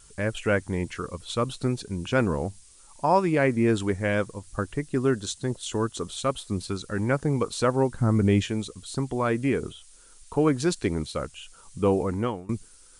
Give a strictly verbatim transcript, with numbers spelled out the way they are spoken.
abstract nature of substance in general, all the ideas we have of particular distinct sorts of substances are nothing but several combinations of simple ideas, coexisting in such, though unknown,